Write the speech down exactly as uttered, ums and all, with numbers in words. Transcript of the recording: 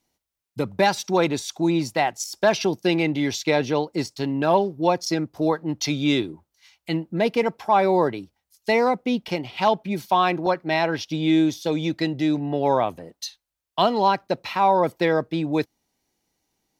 The best way to squeeze that special thing into your schedule is to know what's important to you and make it a priority. Therapy can help you find what matters to you so you can do more of it. Unlock the power of therapy with